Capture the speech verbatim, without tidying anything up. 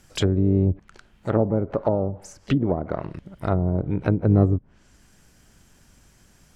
czyli Robert O. Speedwagon.